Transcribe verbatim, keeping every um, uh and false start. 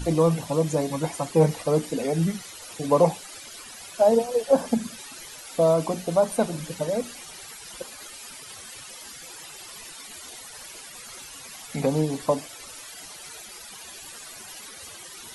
اللي هو انتخابات زي ما بيحصل كده انتخابات في الأيام دي، وبروح. أيوة أيوة. فكنت بكسب الانتخابات. جميل، اتفضل.